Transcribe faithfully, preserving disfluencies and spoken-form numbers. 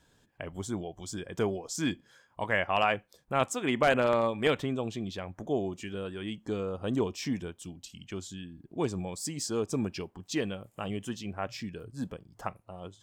哎，不是我不是，哎，对我是 OK 好来，那这个礼拜呢没有听众信箱，不过我觉得有一个很有趣的主题，就是为什么 C 十二 这么久不见呢？那因为最近他去了日本一趟啊，